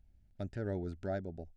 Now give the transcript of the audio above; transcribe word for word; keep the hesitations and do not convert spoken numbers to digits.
Montero was bribable.